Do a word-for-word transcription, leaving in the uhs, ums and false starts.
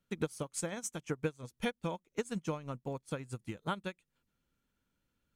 The success that your business pep talk is enjoying on both sides of the Atlantic,